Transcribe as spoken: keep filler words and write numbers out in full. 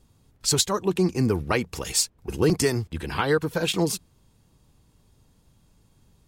So start looking in the right place. With LinkedIn, you can hire professionals